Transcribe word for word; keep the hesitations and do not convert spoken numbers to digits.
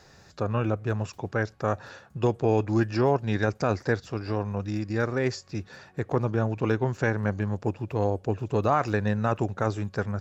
Noi l'abbiamo scoperta dopo due giorni, in realtà al terzo giorno di, di arresti, e quando abbiamo avuto le conferme abbiamo potuto, potuto darle. Ne è nato un caso internazionale